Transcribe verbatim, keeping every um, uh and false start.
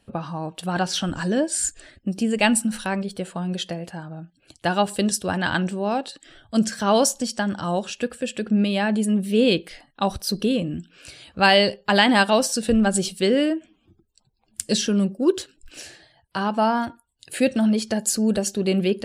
überhaupt? War das schon alles? Und diese ganzen Fragen, die ich dir vorhin gestellt habe. Darauf findest du eine Antwort und traust dich dann auch Stück für Stück mehr, diesen Weg auch zu gehen. Weil alleine herauszufinden, was ich will, ist schon gut, aber führt noch nicht dazu, dass du den Weg